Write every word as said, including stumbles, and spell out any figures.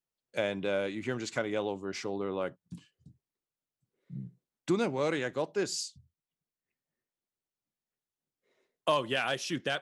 and uh, you hear him just kind of yell over his shoulder, like, "Don't worry, I got this." Oh yeah, I shoot that